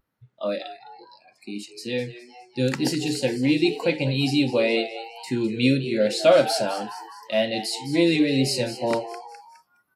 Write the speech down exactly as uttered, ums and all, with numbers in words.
Oh yeah, applications here. This is just a really quick and easy way to mute your startup sound, and it's really really simple.